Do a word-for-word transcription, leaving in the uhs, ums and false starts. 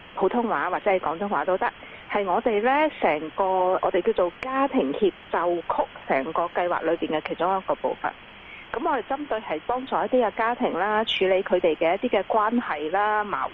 普通話或者係廣東話都得，係我哋咧成個我哋叫做家庭協奏曲成個計劃裏邊嘅其中一個部分。咁我哋針對係幫助一啲嘅家庭啦，處理佢哋嘅一啲嘅關係啦、矛